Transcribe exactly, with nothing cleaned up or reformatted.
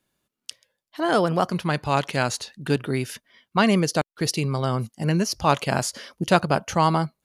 Hello, and welcome to my podcast, Good Grief. My name is Doctor Christine Malone, and in this podcast, we talk about trauma,